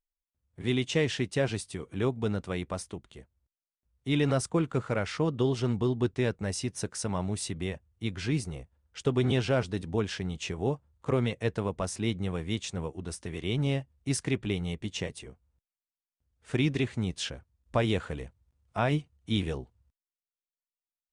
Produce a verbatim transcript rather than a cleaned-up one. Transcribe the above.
величайшей тяжестью лег бы на твои поступки. Или насколько хорошо должен был бы ты относиться к самому себе и к жизни, чтобы не жаждать больше ничего, кроме этого последнего вечного удостоверения и скрепления печатью. Фридрих Ницше. Поехали. I, Evil.